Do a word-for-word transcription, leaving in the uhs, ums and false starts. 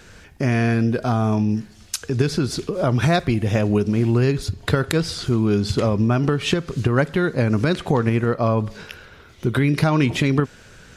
And um, this is, I'm happy to have with me Liz Kirkus, who is a membership director and events coordinator of the Greene County Chamber.